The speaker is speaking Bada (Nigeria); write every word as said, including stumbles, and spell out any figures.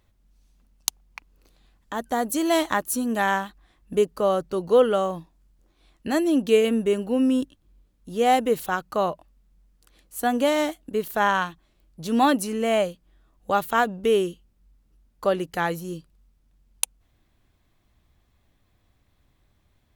Atajile atinga beko togolo naningem begumi ye befako senge befa jumodile wafabe kolikawie.